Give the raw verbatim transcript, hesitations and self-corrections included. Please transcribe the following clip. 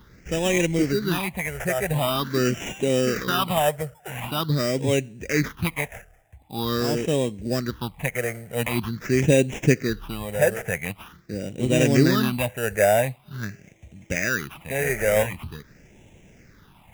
So I want to get a movie. This is a Ticket Hub or StubHub, StubHub, or Ace Ticket, or also a wonderful ticketing agency, Heads Tickets or whatever. Heads Tickets. Yeah. Is that a new one? Named after a guy? Barry's Tickets. There you go.